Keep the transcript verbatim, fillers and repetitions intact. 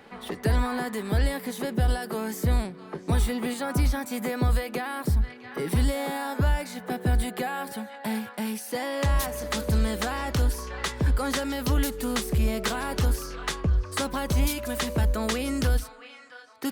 Je fais tellement la démolir que je vais perdre la caution. Moi je suis le plus gentil, gentil des mauvais garçons. Et vu les airbags, j'ai pas perdu carton. Hey, hey, celle-là, c'est pour tous mes vatos. Quand j'ai jamais voulu tout ce qui est gratos. Sois pratique, mais fais pas ton Windows.